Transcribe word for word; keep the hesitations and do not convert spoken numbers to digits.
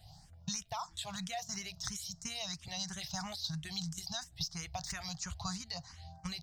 L'État, sur le gaz et l'électricité, avec une année de référence deux mille dix-neuf, puisqu'il n'y avait pas de fermeture Covid, on est